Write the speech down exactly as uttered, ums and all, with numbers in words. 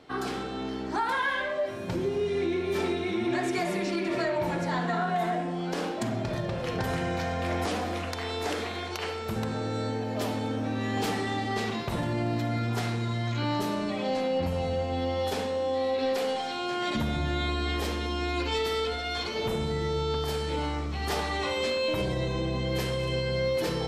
Let's get Sushi to play one more time now.